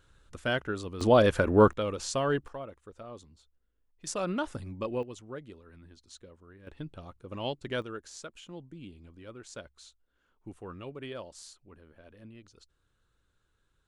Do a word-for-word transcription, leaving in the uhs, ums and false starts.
The factors of his life had worked out a sorry product for thousands. He saw nothing but what was regular in his discovery at Hintock of an altogether exceptional being of the other sex, who for nobody else would have had any existence.